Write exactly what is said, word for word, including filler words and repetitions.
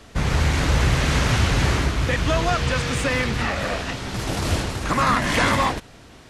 They blow up just the same. Come on, get them up!